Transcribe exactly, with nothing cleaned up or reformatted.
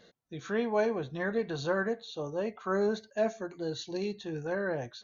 The freeway was nearly deserted, so they cruised effortlessly to their exit.